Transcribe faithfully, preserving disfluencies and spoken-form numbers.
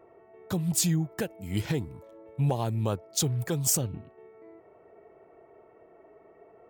今朝吉與興，萬物盡更新。